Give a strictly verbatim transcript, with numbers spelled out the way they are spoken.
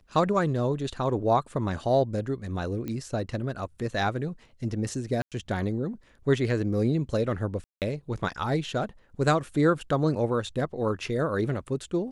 How do I know just how to walk from my hall bedroom in my Little East Side tenement up Fifth Avenue into Missus Gaster's dining room, where she has a million plate on her buffet, with my eyes shut, without fear of stumbling over a step or a chair or even a footstool?